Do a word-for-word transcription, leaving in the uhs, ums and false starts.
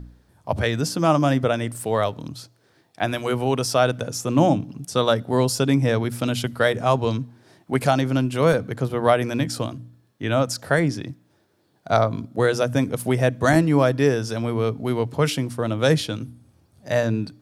I'll pay you this amount of money, but I need four albums. And then we've all decided that's the norm. So like we're all sitting here, we finish a great album, we can't even enjoy it because we're writing the next one. You know, it's crazy. Um, whereas I think if we had brand new ideas and we were we were pushing for innovation, and